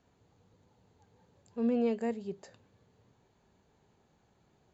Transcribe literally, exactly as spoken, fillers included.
у меня горит